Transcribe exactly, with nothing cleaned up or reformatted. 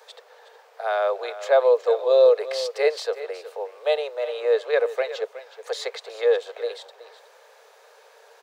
Uh, we traveled the world extensively for many, many years. We had a friendship for sixty years at least.